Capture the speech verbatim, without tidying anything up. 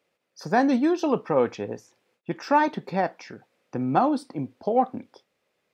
So then the usual approach is you try to capture the most important